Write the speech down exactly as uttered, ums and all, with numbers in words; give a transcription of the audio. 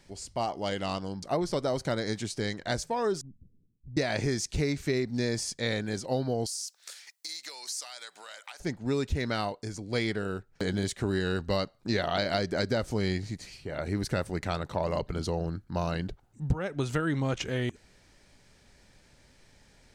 spotlight on him. I always thought that was kind of interesting. As far as, yeah, his kayfabeness and his almost ego side of Bret, I think really came out is later in his career. But yeah, I, I, I definitely, yeah, he was definitely kind of caught up in his own mind. Bret was very much a